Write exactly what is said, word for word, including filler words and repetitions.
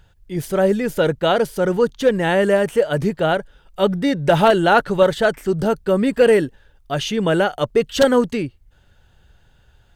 Israeli सरकार सर्वोच्च न्यायालयाचे अधिकार अगदी दहा लाख वर्षांत सुद्धा कमी करेल अशी मला अपेक्षा नव्हती.